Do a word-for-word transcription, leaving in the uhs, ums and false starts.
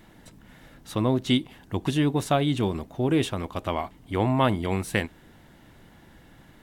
そのうちろくじゅうごさい以上の高齢者の方はよんまんよんせん。